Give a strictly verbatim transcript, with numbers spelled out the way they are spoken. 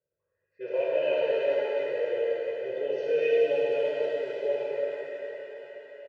C'est vraiment intéressant, le conseil, l'ambiance, le soir.